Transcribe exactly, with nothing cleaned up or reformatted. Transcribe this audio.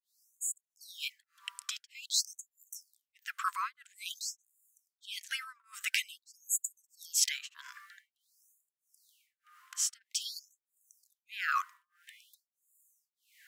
Detach the provided rails. Gently remove the connections to the key station. Step ten. Way out.